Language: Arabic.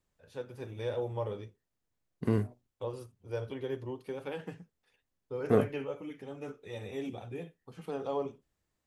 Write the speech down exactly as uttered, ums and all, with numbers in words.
شدت اللي هي اول مره دي. امم. خلاص زي ما تقول جالي برود كده، فاهم؟ فبقيت اه. اجل بقى كل الكلام ده، يعني ايه اللي بعدين، واشوف انا الاول